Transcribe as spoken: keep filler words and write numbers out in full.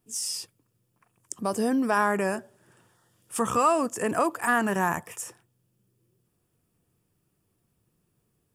iets wat hun waarde vergroot en ook aanraakt.